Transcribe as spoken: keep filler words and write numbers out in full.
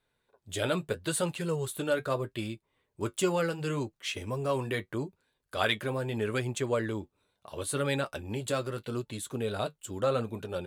జనం పెద్ద సంఖ్యలో వస్తున్నారు కాబట్టి, వచ్చేవాళ్ళందరూ క్షేమంగా ఉండేట్టు కార్యక్రమాన్ని నిర్వహించేవాళ్ళు అవసరమైన అన్ని జాగ్రత్తలు తీసుకునేలా చూడాలనుకుంటున్నాను.